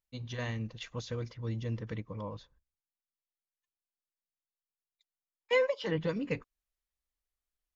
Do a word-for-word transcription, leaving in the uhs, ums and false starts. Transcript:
di gente, ci fosse quel tipo di gente pericolosa. E invece le tue amiche